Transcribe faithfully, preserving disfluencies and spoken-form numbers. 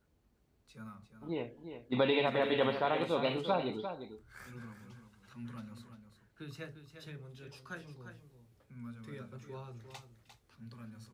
Ciana. Iya, iya. Dibandingkan H P-H P zaman sekarang itu kayak susah gitu. 그러더라고요. 당돌한 녀석. 그래서 제가 제일 먼저 축하해 준 거. 음, 맞아, 되게 약간 좋아하는. 당돌한 녀석.